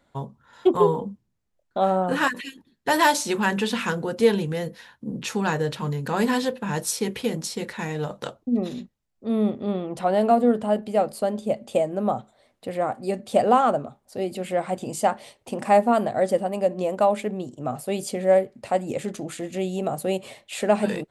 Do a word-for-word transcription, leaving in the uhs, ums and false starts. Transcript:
嗯，那嗯他他，但他喜欢就是韩国店里面嗯出来的炒年糕，因为他是把它切片切开了的。嗯嗯嗯，炒年糕就是它比较酸甜甜的嘛，就是啊有甜辣的嘛，所以就是还挺下挺开饭的，而且它那个年糕是米嘛，所以其实它也是主食之一嘛，所以吃的还挺对。